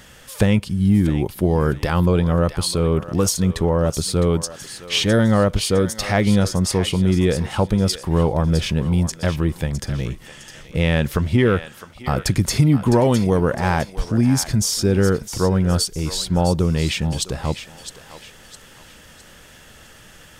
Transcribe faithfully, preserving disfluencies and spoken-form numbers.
Thank you for downloading our episode, listening to our episodes, sharing our episodes, tagging us on social media, and helping us grow our mission. It means everything to me. And from here, uh, to continue growing where we're at, please consider throwing us a small donation just to help